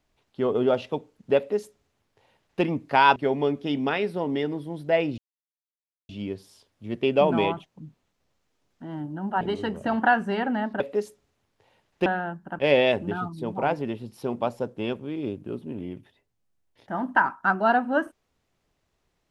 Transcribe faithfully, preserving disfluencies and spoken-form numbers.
que eu, eu acho que eu deve ter trincado, que eu manquei mais ou menos uns dez dias. Devia ter ido ao Nossa. médico. É, não vai, deixa de ser um prazer, né? Pra... Deve ter... Pra, pra... É, deixa não, de ser um prazer, deixa de ser um passatempo e Deus me livre. Então tá, agora você